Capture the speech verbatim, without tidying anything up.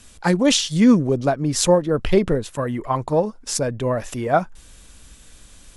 "I wish you would let me sort your papers for you, Uncle," said Dorothea.